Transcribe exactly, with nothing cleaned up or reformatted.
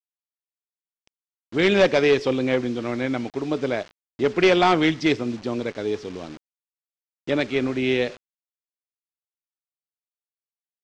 வீழ்ந்த கதையை சொல்லுங்க அப்படின்னு சொன்ன உடனே நம்ம குடும்பத்தில் எப்படியெல்லாம் வீழ்ச்சியை சந்திச்சோங்கிற கதையை சொல்லுவாங்க. எனக்கு என்னுடைய